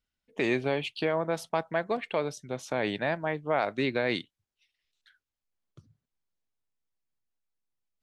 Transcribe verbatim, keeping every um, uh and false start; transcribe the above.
Certeza, acho que é uma das partes mais gostosas assim do açaí, né? Mas vá, diga aí.